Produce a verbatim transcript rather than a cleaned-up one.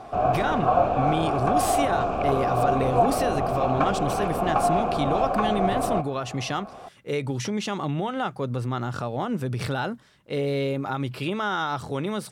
גם מרוסיה, אבל רוסיה זה כבר ממש נושא בפני עצמו, כי לא רק מרלין מנסון גורש משם, גורשו משם המון להקות בזמן האחרון, ובכלל, המקרים האחרונים